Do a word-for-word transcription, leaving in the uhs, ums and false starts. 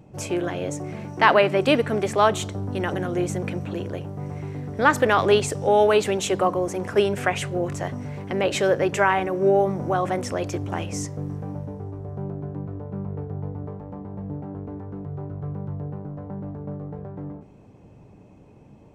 two layers. That way if they do become dislodged, you're not going to lose them completely. And last but not least, always rinse your goggles in clean fresh water and make sure that they dry in a warm, well ventilated place.